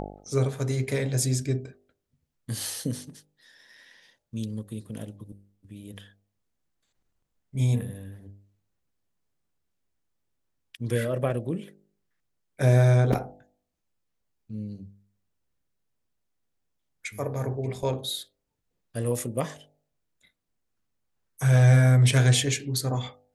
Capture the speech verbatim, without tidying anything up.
الزرافة دي كائن لذيذ جدا. مين ممكن يكون قلبه كبير؟ مين؟ آه، بأربع رجول. آه لا، مم. مش أربع رجول ممكن. خالص. هل هو في البحر؟ آه مش هغششك بصراحة.